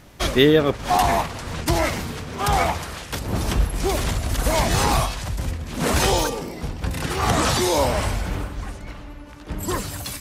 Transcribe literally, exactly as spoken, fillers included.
Sterben.